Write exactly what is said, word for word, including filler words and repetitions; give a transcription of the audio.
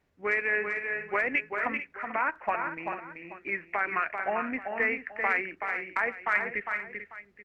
Whereas when it comes come back on me is by my own mistake, by I find this